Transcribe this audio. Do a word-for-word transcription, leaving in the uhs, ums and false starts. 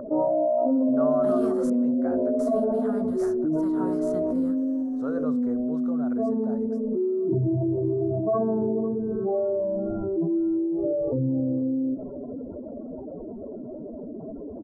No, no, no, a mí me encanta. Me encanta. Soy de los que busca una receta extra.